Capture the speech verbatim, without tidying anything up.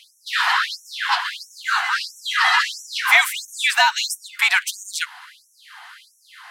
Use that, Peter.